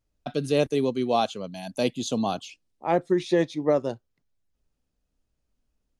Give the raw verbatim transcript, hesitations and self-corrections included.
happens, Anthony, we'll be watching, my man. Thank you so much. I appreciate you, brother.